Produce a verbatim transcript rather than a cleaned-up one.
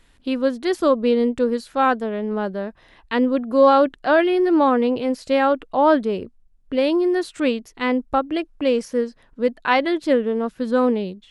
He was disobedient to his father and mother and would go out early in the morning and stay out all day, playing in the streets and public places with idle children of his own age.